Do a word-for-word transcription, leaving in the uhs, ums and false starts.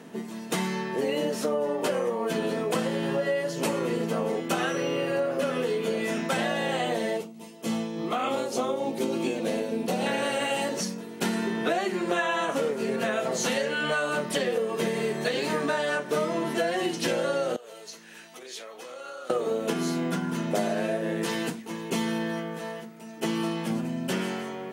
This old world is way less worried, nobody ever get back. Mama's home cooking and dad's begging about hooking out, sitting up till they thinking about those days. Just wish I was back.